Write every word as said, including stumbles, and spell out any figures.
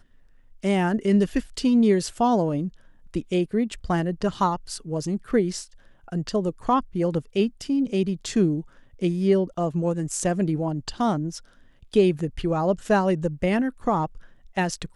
And in the fifteen years following, the acreage planted to hops was increased until the crop yield of eighteen eighty-two, a yield of more than seventy-one tons, gave the Puyallup Valley the banner crop as to